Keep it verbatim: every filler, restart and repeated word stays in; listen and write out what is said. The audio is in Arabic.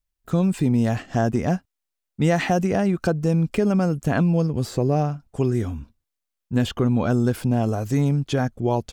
كن في مياه هادئة. مياه هادئة يقدم كلمة للتأمل والصلاة كل يوم. نشكر مؤلفنا العظيم جاك والت